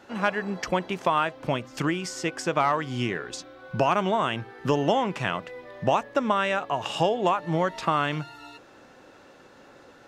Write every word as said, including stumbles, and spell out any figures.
one hundred twenty-five point three six of our years. Bottom line, the long count bought the Maya a whole lot more time